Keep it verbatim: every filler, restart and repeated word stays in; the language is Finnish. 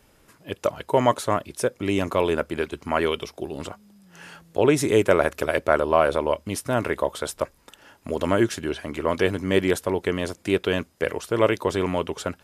että aikoo maksaa itse liian kalliina pidetyt majoituskulunsa. Poliisi ei tällä hetkellä epäile Laajasaloa mistään rikoksesta. Muutama yksityishenkilö on tehnyt mediasta lukemiensa tietojen perusteella rikosilmoituksen